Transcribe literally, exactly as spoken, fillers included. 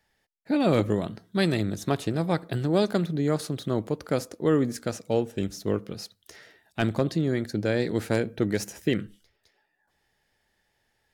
Hello everyone, my name is Maciej Nowak and welcome to the Awesome to Know podcast where we discuss all things WordPress. I'm continuing today with a two-guest theme.